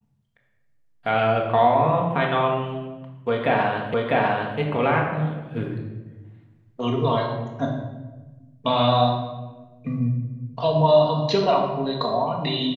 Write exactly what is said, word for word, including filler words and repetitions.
Ờ, có Phainon với cả với cả Hết Collab nữa. Ừ. Ừ đúng rồi. Mà ừm, hôm ờ, hôm trước ông tôi có đi